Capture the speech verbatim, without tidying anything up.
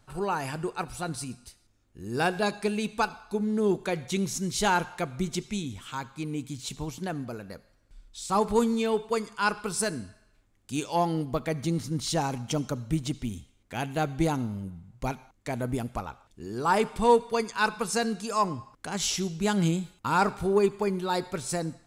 Hulai hadu arpusan sit. Lada kelipat kumnu ka jingsen syar ka B J P hakini ki chipos nem baladep. Sau punyo pun arpusan ki ong baka jingsen syar jong ka B J P. Kada biang bat kada biang palat. Lai po pun arpusan ki ong. Kasu biang hi. Arpuwe pun lai persen